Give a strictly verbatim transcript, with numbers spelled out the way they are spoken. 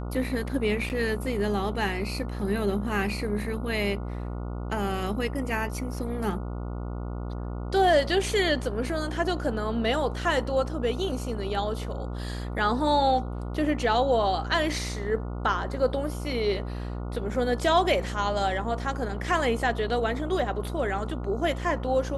就是特别是自己的老板是朋友的话，是不是会，呃，会更加轻松呢？对，就是怎么说呢？他就可能没有太多特别硬性的要求，然后就是只要我按时把这个东西怎么说呢，交给他了，然后他可能看了一下，觉得完成度也还不错，然后就不会太多说